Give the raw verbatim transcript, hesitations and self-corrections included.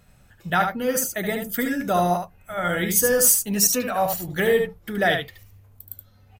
Darkness again filled the uh, recess instead of grey twilight.